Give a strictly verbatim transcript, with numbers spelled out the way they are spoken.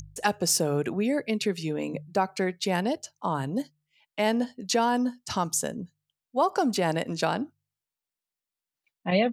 episode, we are interviewing Doctor Janet Ahn and John Thompson. Welcome, Janet and John. Hi,